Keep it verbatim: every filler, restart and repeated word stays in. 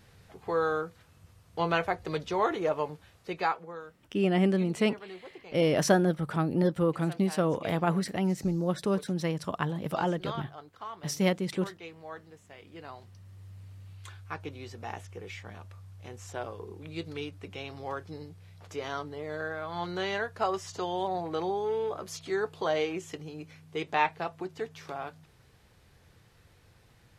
Gina hentede mine ting, øh, og sad nede på, Kong, nede på Kongens Nytorv, og jeg bare husker, at ringede til min mor stortid, og sagde, jeg tror aldrig, jeg får aldrig job med. Altså det her, det er slut. I could use a basket of shrimp. And so you'd meet the game warden down there on the intercoastal, a little obscure place, and he they back up with their truck.